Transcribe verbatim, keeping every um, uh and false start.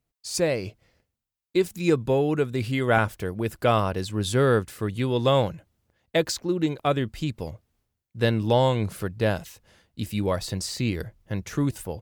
Say, if the abode of the hereafter with God is reserved for you alone, excluding other people, then long for death, if you are sincere and truthful